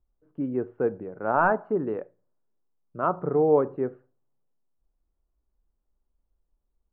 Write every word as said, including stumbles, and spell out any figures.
собиратели, напротив,